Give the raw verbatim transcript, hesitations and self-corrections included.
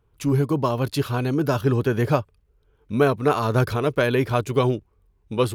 چوہے کو باورچی خانے میں داخل ہوتے دیکھا۔ میں اپنا آدھا کھانا پہلے ہی کھا چکا ہوں۔ بس